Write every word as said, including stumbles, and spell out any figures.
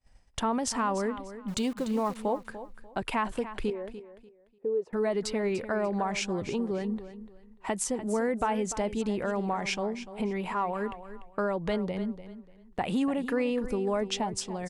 Thomas Howard, Duke of Norfolk, a Catholic peer, who is hereditary Earl Marshal of England, had sent word by his deputy Earl Marshal, Henry Howard, Earl Bindon, that he would agree with the Lord Chancellor